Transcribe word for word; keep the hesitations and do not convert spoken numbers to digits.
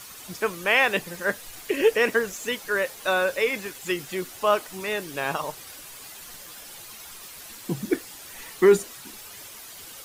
a man in her in her secret uh, agency to fuck men now. Where's